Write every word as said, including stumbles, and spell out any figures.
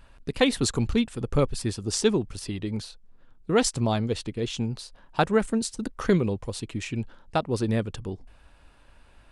The case was complete for the purposes of the civil proceedings. The rest of my investigations had reference to the criminal prosecution that was inevitable.